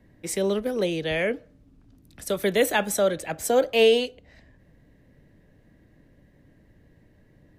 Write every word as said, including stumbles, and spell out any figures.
You see a little bit later. So for this episode, it's episode eight.